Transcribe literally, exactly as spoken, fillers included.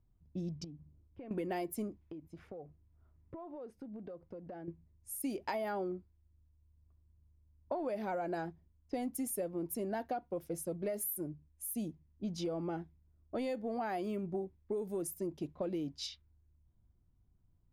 Idi kemgbe nineteen eighty-four. Provost bụ Doctor Dan C. Anyanwụ o weghara na twenty seventeen n'aka Professor Blessing C. Ijeoma, onye bụ nwaanyị mbụ provost nke kọleji.